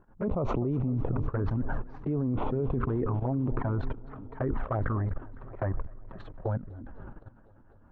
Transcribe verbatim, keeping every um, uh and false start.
Let us leave him to the present, stealing furtively along the coast from Cape Flattery to Cape Disappointment.